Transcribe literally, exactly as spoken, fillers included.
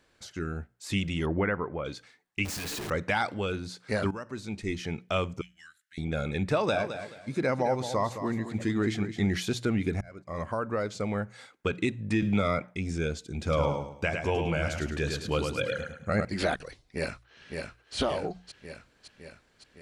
C D or whatever it was existed, right? That was yeah. the representation of the work being done. Until that, that you could have you all have the all software in your configuration, configuration in your system. You could have it on a hard drive somewhere, but it did not exist until oh, that, that Gold Master, Master disc was, was there, there, right? Exactly. Yeah. Yeah. So, yeah. Yeah. Yeah.